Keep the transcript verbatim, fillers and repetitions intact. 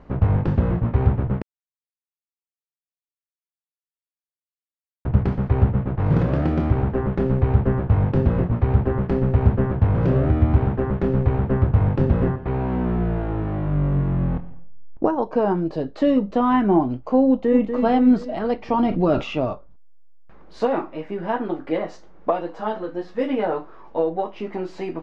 Welcome to Tube Time on Cool Dude Clem's Electronic Workshop. So, if you hadn't have guessed by the title of this video, or what you can see before